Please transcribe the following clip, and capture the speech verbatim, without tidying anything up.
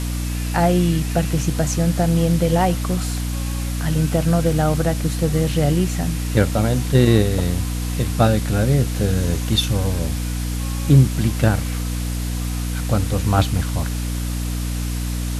Hay participación también de laicos al interno de la obra que ustedes realizan. Ciertamente el padre Claret eh, quiso implicar a cuantos más mejor.